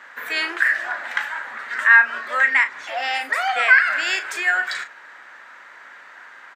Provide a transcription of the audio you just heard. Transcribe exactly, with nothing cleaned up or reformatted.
I think I'm gonna end the video.